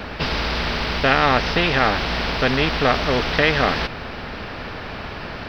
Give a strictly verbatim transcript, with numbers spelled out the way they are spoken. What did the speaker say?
Sa'asiha, Banipla o Keha.